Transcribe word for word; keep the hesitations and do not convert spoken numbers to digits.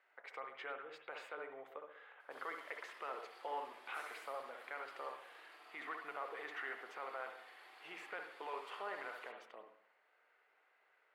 Pakistani journalist, best-selling author, and great expert on Pakistan and Afghanistan. He's written about the history of the Taliban. He spent a lot of time in Afghanistan.